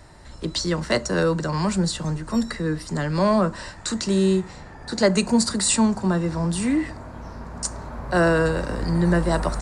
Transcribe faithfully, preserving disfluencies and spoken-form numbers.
Et puis en fait, euh, au bout d'un moment, je me suis rendu compte que finalement, euh, toutes les, toute la déconstruction qu'on m'avait vendue euh, ne m'avait apporté